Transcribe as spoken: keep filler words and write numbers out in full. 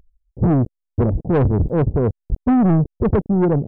que por as coisas, esse espírito, esse aqui era